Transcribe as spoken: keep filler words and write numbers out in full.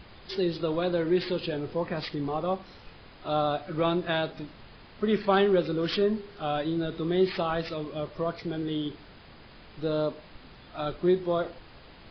This is the weather research and forecasting model, uh, run at pretty fine resolution uh, in a domain size of approximately the uh, grid board